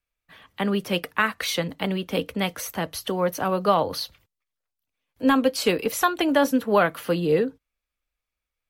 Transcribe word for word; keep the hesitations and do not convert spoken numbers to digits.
and we take action and we take next steps towards our goals. Number two, if something doesn't work for you,